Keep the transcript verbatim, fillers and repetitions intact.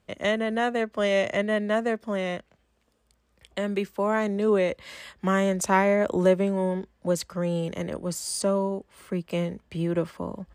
and another plant and another plant. And before I knew it, my entire living room was green, and it was so freaking beautiful.